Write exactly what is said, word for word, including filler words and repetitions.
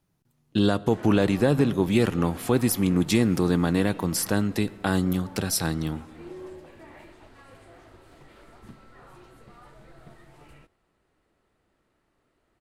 La popularidad del gobierno fue disminuyendo de manera constante año tras año.